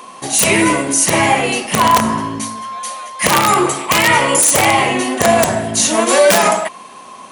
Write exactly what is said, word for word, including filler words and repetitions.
to take off. Come and send the trouble.